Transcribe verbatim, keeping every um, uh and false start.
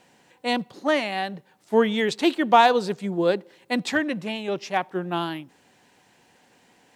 and planned for years. Take your Bibles, if you would, and turn to Daniel chapter nine.